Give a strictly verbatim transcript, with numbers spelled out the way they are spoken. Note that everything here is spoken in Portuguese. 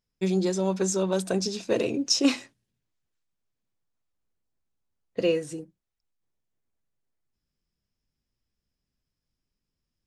Hoje em dia eu sou uma pessoa bastante diferente. Treze.